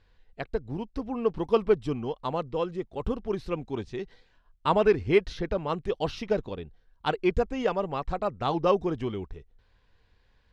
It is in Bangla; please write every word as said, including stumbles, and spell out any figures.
একটা গুরুত্বপূর্ণ প্রকল্পের জন্য আমার দল যে কঠোর পরিশ্রম করেছে, আমাদের হেড সেটা মানতে অস্বীকার করেন আর এটাতেই আমার মাথাটা দাউ দাউ করে জ্বলে ওঠে।